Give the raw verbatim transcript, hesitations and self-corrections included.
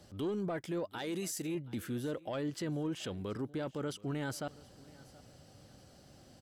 दोन बाटल्यो iris reed diffuser ऑयलचें मोल शंबर रुपयां परस उणें आसा?